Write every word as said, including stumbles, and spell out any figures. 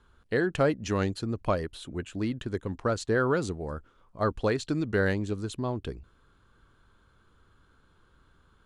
Airtight joints in the pipes, which lead to the compressed air reservoir, are placed in the bearings of this mounting.